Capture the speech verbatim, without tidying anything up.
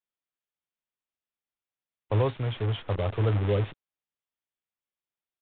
خلاص ماشي يا باشا، هبعتهولك دلوقتي.